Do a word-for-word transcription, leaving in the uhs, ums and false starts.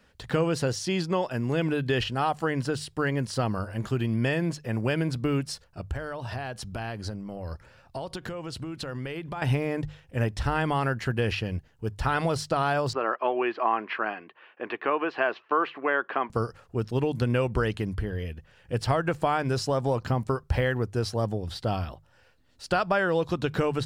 Tecovas has seasonal and limited edition offerings this spring and summer, including men's and women's boots, apparel, hats, bags, and more. All Tecovas boots are made by hand in a time-honored tradition with timeless styles that are always on trend. And Tecovas has first wear comfort with little to no break-in period. It's hard to find this level of comfort paired with this level of style. Stop by your local Tecovas